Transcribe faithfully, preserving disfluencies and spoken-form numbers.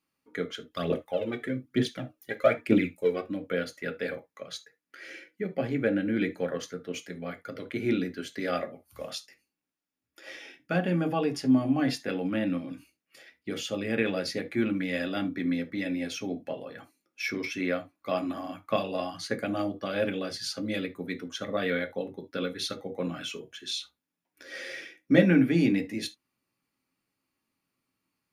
poikkeuksetta alle kolmekymppistä ja kaikki liikkuivat nopeasti ja tehokkaasti. Jopa hivenen ylikorostetusti, vaikka toki hillitysti ja arvokkaasti. Päädyimme valitsemaan maistelumenuun, jossa oli erilaisia kylmiä ja lämpimiä pieniä suupaloja, sushia, kanaa, kalaa sekä nautaa erilaisissa mielikuvituksen rajoja kolkuttelevissa kokonaisuuksissa. Menyn viinit istuivat